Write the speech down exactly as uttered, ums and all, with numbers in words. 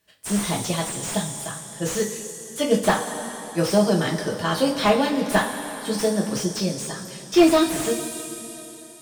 资产价值上涨，可是这个涨有时候会蛮可怕，所以台湾的涨就真的不是建商，建商只是